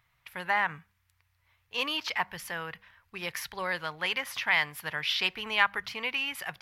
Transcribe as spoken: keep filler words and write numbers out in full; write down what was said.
for them. In each episode, we explore the latest trends that are shaping the opportunities of